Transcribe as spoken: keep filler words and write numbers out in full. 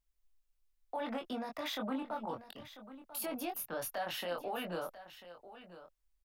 Ольга и Наташа были погодки. Все детство старшая Ольга